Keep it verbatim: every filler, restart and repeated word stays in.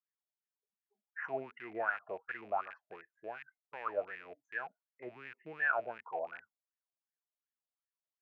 Fu impiegato prima a La Spezia, poi a Venezia ed infine ad Ancona.